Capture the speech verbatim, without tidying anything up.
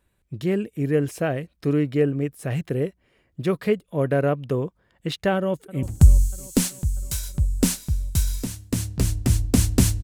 ᱜᱮᱞᱤᱨᱟᱹᱞ ᱥᱟᱭ ᱛᱩᱨᱩᱭᱜᱮᱞ ᱢᱤᱛ ᱥᱟᱹᱦᱤᱛ ᱨᱮ ᱡᱚᱠᱷᱮᱡ order of the star of